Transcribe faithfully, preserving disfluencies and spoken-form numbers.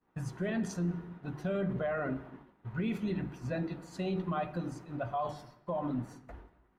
His grandson, the third Baron, briefly represented Saint Michael's in the House of Commons.